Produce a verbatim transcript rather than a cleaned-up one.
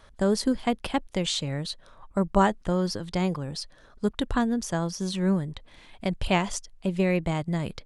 Those who had kept their shares, or bought those of danglers, looked upon themselves as ruined, and passed a very bad night.